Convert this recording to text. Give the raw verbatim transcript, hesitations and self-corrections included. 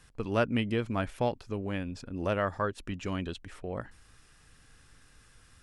But let me give my fault to the winds, and let our hearts be joined as before.